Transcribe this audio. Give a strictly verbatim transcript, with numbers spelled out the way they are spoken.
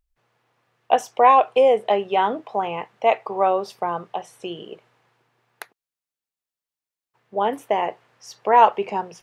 A sprout is a young plant that grows from a seed. Once that sprout becomes